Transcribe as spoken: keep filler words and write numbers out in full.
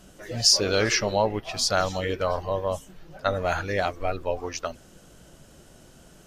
این صدای شما بود که سرمایه‌دارها را در وهله اول با وجدان